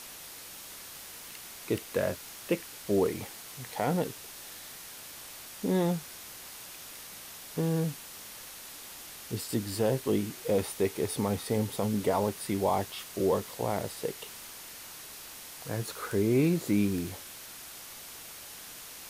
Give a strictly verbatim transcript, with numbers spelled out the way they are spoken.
Get that thick boy. Kind of. Yeah. Yeah. It's exactly as thick as my Samsung Galaxy Watch four Classic. That's crazy.